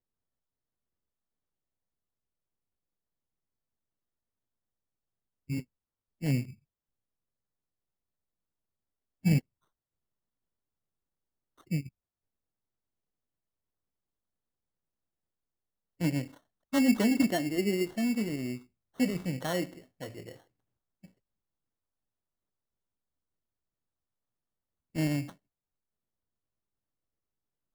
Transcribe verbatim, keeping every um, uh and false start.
嗯嗯嗯嗯嗯嗯，他们整体感觉就是相对于确定性高一点，对对对，嗯